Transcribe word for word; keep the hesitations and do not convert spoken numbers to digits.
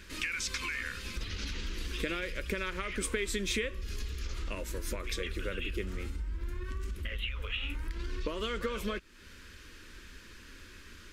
Get us clear. Can I, can I hyperspace and shit? Oh, for fuck's sake, you gotta be kidding me. As you wish. Well, there goes my...